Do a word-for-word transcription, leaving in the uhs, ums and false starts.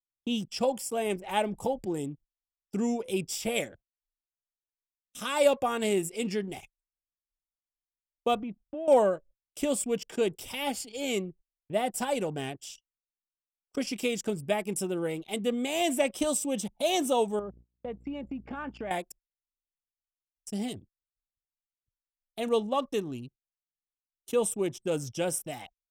he chokeslams Adam Copeland through a chair high up on his injured neck. But before Killswitch could cash in that title match, Christian Cage comes back into the ring and demands that Killswitch hands over that T N T contract to him. And reluctantly, Killswitch does just that.